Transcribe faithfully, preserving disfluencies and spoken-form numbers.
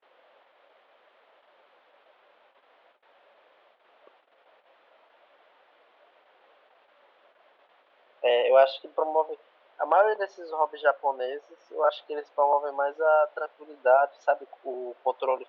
É, eu acho que promove. A maioria desses hobbies japoneses, eu acho que eles promovem mais a tranquilidade, sabe? O controle